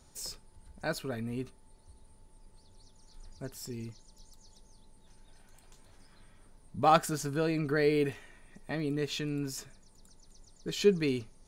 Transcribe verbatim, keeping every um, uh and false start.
That's what I need. Let's see. Box of civilian grade ammunitions. This should be